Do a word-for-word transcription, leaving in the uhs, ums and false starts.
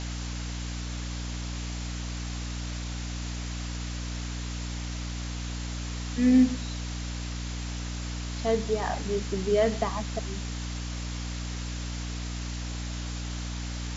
مم. شادية بجد عسل.